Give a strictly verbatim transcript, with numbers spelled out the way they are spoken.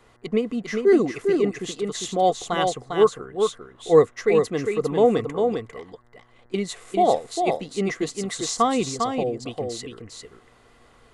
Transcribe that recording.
It may be true if the interest of a small class of workers or of tradesmen for the moment are looked at. It is false if the interest of society as a whole be considered.